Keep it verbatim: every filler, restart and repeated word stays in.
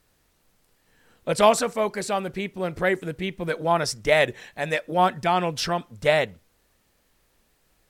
Let's also focus on the people and pray for the people that want us dead and that want Donald Trump dead.